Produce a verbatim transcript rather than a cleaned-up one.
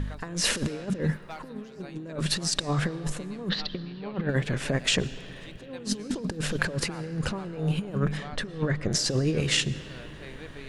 As for the other, he loved his daughter with the most immoderate affection. There was little difficulty in inclining him to a reconciliation.